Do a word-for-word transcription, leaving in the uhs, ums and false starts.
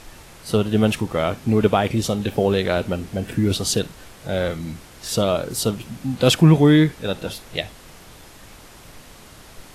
så er det det, man skulle gøre. Nu er det bare ikke lige sådan, det forelægger, at man, man pyrer sig selv. Øhm, så, så der skulle ryge, eller der, ja,